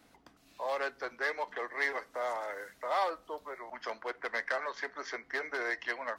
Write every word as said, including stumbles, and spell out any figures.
Ahora entendemos que el río está, está alto, pero mucho un puente mecano siempre se entiende de que es una